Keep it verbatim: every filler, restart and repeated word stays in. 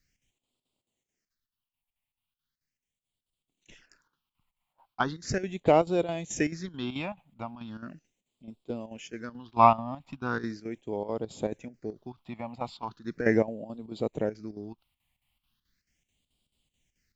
A gente saiu de casa era às seis e meia da manhã, então chegamos lá antes das oito horas, sete e um pouco. Tivemos a sorte de pegar um ônibus atrás do outro.